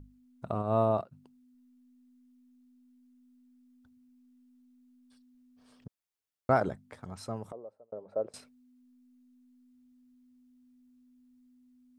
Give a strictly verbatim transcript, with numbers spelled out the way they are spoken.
아, رألك انا اصلا مخلص انا المسلسل.